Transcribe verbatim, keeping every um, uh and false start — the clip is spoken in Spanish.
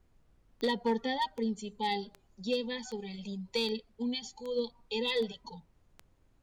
La portada principal lleva sobre el dintel un escudo heráldico.